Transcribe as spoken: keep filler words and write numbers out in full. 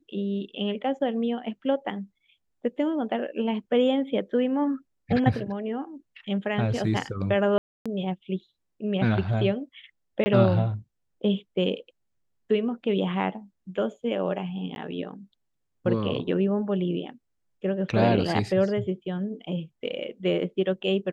y en el caso del mío explotan. Te tengo que contar la experiencia. Tuvimos un matrimonio en Francia, o Así sea, son. perdón mi afli- mi Ajá, aflicción, pero ajá. este, tuvimos que viajar doce horas en avión, porque Wow. yo vivo en Bolivia. Creo que fue Claro, sí, la sí, peor sí. decisión, este, de decir, ok,